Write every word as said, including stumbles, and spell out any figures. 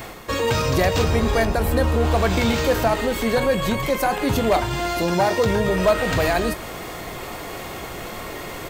Jaipur pink panthers ने pro kabaddi league के सातवें सीजन में जीत के साथ की शुरुआत। सोमवार को यू मुंबा को बयालीस